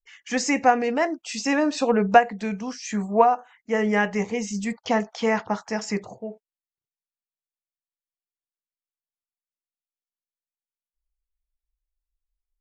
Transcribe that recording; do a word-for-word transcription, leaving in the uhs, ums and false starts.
Je sais pas, mais même, tu sais, même sur le bac de douche, tu vois, il y a, il y a des résidus calcaires par terre, c'est trop.